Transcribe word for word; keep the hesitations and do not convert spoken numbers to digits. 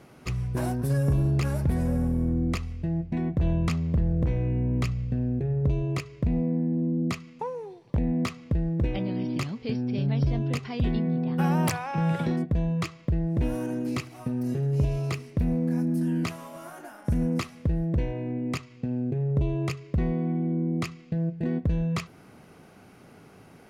안녕하세요. 베스트 엠알 샘플 파일입니다.